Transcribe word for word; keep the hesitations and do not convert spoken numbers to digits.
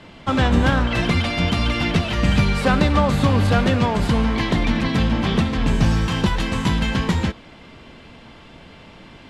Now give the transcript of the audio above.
Senin olsun, senin olsun.